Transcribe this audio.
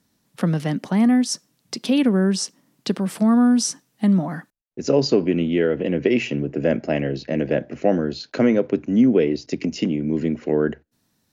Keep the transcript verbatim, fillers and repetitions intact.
from event planners to caterers to performers and more. It's also been a year of innovation with event planners and event performers coming up with new ways to continue moving forward.